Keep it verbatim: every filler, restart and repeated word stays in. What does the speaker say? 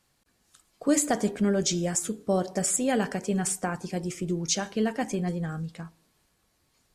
Questa tecnologia supporta sia la catena statica di fiducia che la catena dinamica.